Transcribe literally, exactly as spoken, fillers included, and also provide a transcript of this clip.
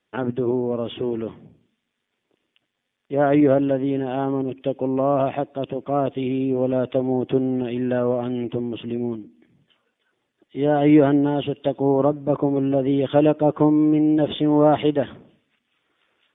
عبده ورسوله. يا أيها الذين آمنوا اتقوا الله حق تقاته ولا تموتن إلا وأنتم مسلمون. يا أيها الناس اتقوا ربكم الذي خلقكم من نفس واحدة